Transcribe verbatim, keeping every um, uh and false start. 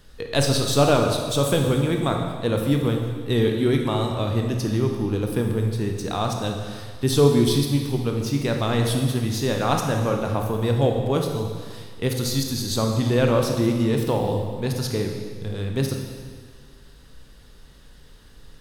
Altså, så, så er der jo, så fem point jo ikke mange, eller fire point, øh, jo ikke meget at hente til Liverpool, eller fem point til, til Arsenal. Det så vi jo sidst. Min problematik er bare, at jeg synes, at vi ser et Arsenal-hold, der har fået mere hår på brystet efter sidste sæson. De lærte også, at det ikke i efteråret mesterskab, øh, mester,